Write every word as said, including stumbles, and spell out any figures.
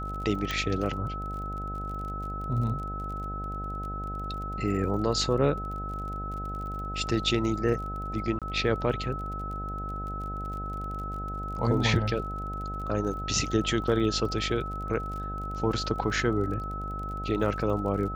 demir şeyler var. Hı hı. Ee, ondan sonra işte Jenny ile bir gün şey yaparken oyun konuşurken aynen bisiklet çocuklar geliyor, Satoshi Forrest'a koşuyor böyle. Jenny arkadan bağırıyor.